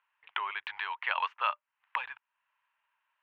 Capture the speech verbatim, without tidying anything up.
ടോയ്ലറ്റിന്റെ ഒക്കെ അവസ്ഥ പരി